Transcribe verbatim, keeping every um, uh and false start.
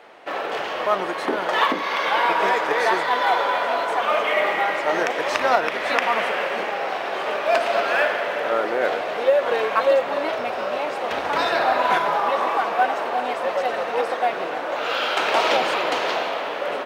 Πάνω δεξιά. Καλέ, δεξιά ρε, δεξιά πάνω στο κουτί. Α, ναι ρε. Αυτός που είναι με τη μπλε στο πάνω, πάνω στη γωνία, στο δεξιά, στο κάγκελο. Αυτός είναι.